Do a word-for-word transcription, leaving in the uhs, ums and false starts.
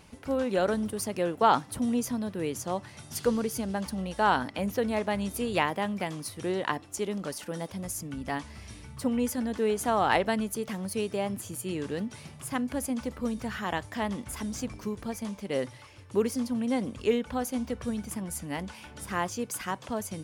폴 여론조사 결과 총리 선호도에서 스콧 모리슨 연방 총리가 앤소니 알바니지 야당 당수를 앞지른 것으로 나타났습니다. 총리 선호도에서 알바니지 당수에 대한 지지율은 삼 퍼센트포인트 하락한 삼십구 퍼센트를, 모리슨 총리는 일 퍼센트포인트 상승한 사십사 퍼센트